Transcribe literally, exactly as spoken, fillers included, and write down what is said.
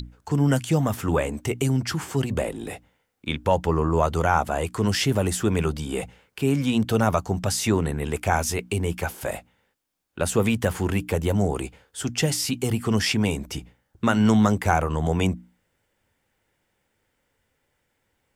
con una chioma fluente e un ciuffo ribelle. Il popolo lo adorava e conosceva le sue melodie, che egli intonava con passione nelle case e nei caffè. La sua vita fu ricca di amori, successi e riconoscimenti, ma non mancarono momenti